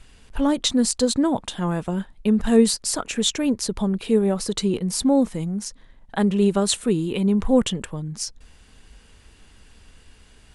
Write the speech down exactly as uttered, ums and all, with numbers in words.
Politeness does not, however, impose such restraints upon curiosity in small things and leave us free in important ones.